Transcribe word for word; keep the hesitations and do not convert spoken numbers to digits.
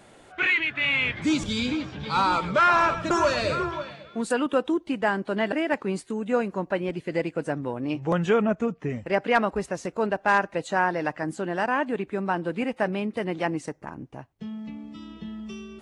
Dischi a Matrue. Un saluto a tutti da Antonella Rera qui in studio in compagnia di Federico Zamboni. Buongiorno a tutti. Riapriamo questa seconda parte speciale La canzone alla radio ripiombando direttamente negli anni settanta.